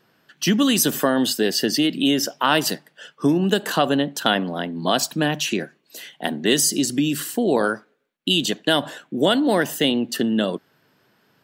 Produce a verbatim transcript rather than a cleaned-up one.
Jubilees affirms this as it is Isaac whom the covenant timeline must match here, and this is before Egypt. Now, one more thing to note.